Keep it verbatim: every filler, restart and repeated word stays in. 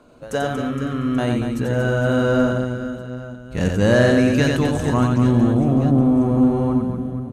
ميتا كذلك تخرجون